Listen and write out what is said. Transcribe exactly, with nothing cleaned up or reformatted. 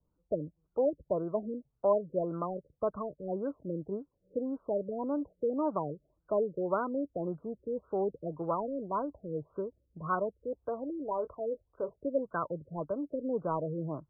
पोत परिवहन और जलमार्ग तथा आयुष मंत्री श्री सर्बानंद सोनोवाल कल गोवा में पणजी के फोर्ट अगुआरा लाइट हाउस से भारत के पहले लाइट हाउस फेस्टिवल का उद्घाटन करने जा रहे हैं।